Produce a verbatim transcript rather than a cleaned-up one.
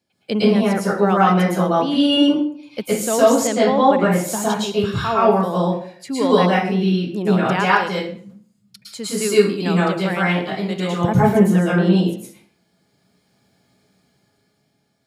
enhance your overall mental well-being. It's, it's so, so simple, simple, but it's such a powerful tool that can be, you know, adapted to suit, you know, different individual preferences or needs.